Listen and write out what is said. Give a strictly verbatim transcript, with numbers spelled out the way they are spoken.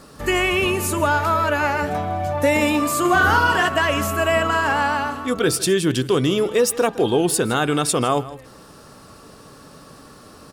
Tem sua hora, tem sua hora da estrela. E o prestígio de Toninho extrapolou o cenário nacional.